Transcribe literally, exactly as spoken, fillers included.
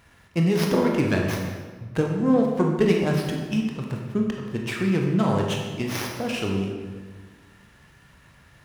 In historic events, the rule forbidding us to eat of the fruit of the tree of knowledge is specially